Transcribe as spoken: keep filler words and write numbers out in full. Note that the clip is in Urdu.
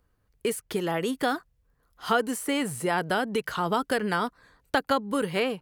اس کھلاڑی کا حد سے زیادہ دکھاوا کرنا تکبر ہے۔